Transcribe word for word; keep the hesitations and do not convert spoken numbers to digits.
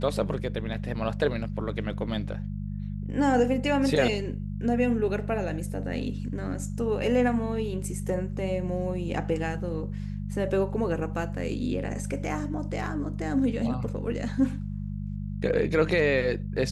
exitosa porque terminaste de malos términos, por lo que me comentas. No, definitivamente ¿Cierto? no había un lugar para la amistad ahí. No, estuvo, él era muy insistente, muy apegado. Se me pegó como garrapata y era, es que te amo, te amo, te amo. Y yo, ay, no, por Wow. favor, ya. Cre- Creo que es